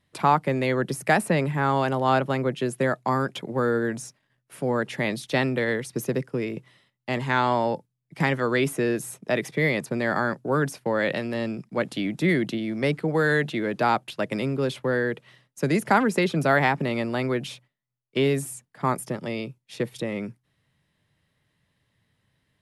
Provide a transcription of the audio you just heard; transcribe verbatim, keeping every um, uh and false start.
talk and they were discussing how in a lot of languages there aren't words for transgender specifically, and how it kind of erases that experience when there aren't words for it. And then what do you do? Do you make a word? Do you adopt like an English word? So these conversations are happening, and language is constantly shifting.